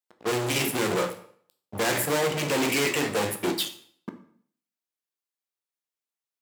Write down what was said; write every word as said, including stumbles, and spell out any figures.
when he is nervous. That's why he delegated that speech.